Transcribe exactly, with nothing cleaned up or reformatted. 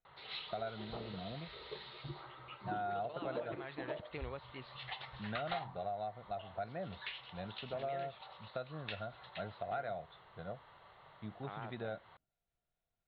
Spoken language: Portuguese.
Salário mínimo do mundo. A alta dólar qualidade. Mais, né? Já tem um negócio desse. Não, não, dólar lá, lá vale menos. Menos que o dólar menos? Nos Estados Unidos, uhum. Mas o salário é alto, entendeu? E o custo ah, de vida